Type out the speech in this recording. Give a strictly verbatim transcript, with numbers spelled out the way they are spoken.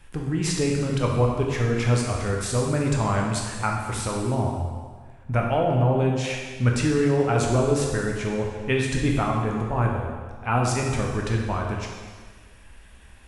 The restatement of what the Church has uttered so many times and for so long, that all knowledge, material as well as spiritual, is to be found in the Bible, as interpreted by the Church.